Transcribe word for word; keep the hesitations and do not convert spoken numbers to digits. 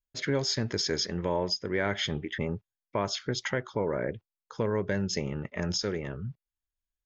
Industrial synthesis involves the reaction between phosphorus trichloride, chlorobenzene, and sodium.